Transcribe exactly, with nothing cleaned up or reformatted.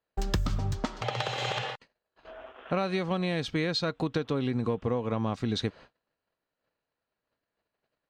Ραδιοφωνία ες μπι ες, ακούτε το ελληνικό πρόγραμμα, φίλες και